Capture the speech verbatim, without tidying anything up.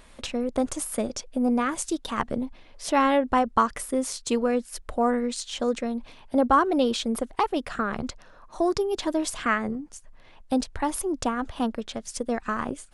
than to sit in the nasty cabin surrounded by boxes, stewards, porters, children, and abominations of every kind, holding each other's hands and pressing damp handkerchiefs to their eyes.